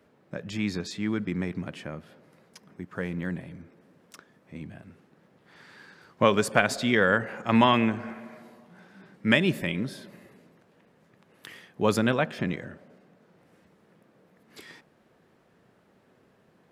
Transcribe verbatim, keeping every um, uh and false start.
that Jesus, you would be made much of. We pray in your name. Amen. Well, this past year, among many things, was an election year.